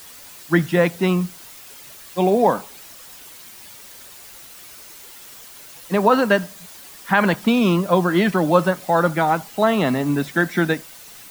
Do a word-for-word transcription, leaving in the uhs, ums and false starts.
rejecting the Lord. And it wasn't that having a king over Israel wasn't part of God's plan. In the scripture that